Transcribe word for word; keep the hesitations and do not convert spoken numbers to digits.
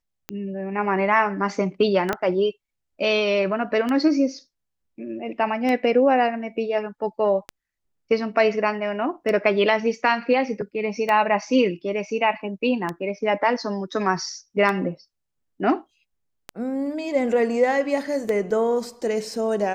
mm, de una manera más sencilla, ¿no? Que allí, eh, bueno, Perú no sé si es mm, el tamaño de Perú, ahora me pillas un poco si es un país grande o no, pero que allí las distancias, si tú quieres ir a Brasil, quieres ir a Argentina, quieres ir a tal, son mucho más grandes, ¿no? Mm, Mira, en realidad hay viajes de dos, tres horas